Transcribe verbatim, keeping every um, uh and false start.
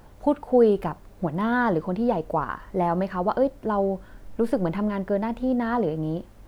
พูดคุยกับหัวหน้าหรือคนที่ใหญ่กว่าแล้วไหมคะว่าเอ้ยเรารู้สึกเหมือนทำงานเกินหน้าที่นะหรืออย่างนี้